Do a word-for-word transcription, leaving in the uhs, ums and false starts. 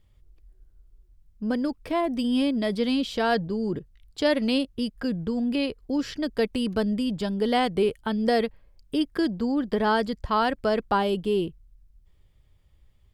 मनुक्खै दियें नजरें शा दूर, झरने इक डूंह्गे उश्णकटिबंधी जंगलै दे अंदर इक दूरदराज थाह्‌र पर पाए गे।